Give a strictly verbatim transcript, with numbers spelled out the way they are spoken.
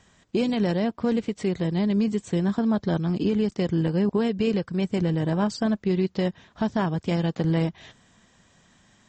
Enelere kwalifisirlenen medisina hyzmatlarynyň el ýeterliligi we beýleki meselelere başlanyp ýürüýdi, hasabat ýaratyldy.